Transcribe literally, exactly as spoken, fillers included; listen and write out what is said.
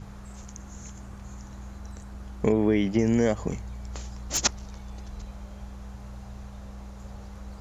выйди нахуй